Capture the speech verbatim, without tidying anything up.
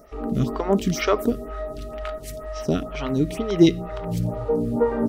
Alors comment tu le chopes? Ça, j'en ai aucune idée.